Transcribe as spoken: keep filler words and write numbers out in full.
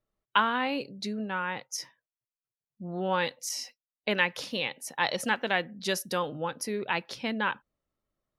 I do not want and I can't. I, it's not that I just don't want to. I cannot